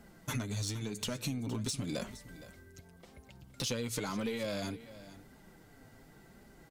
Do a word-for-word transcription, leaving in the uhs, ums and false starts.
احنا جاهزين للتراكنج ونقول بسم الله. انت شايف العملية يعني